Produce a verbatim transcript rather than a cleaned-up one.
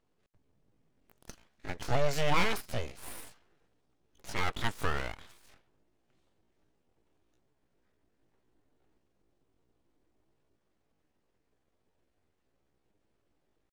Ecclesiastes chapter four.